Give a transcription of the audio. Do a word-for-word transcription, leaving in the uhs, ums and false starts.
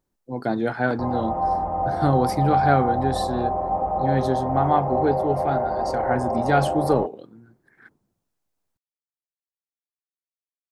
我感觉还有这种，我听说还有人就是因为就是妈妈不会做饭了，小孩子离家出走了。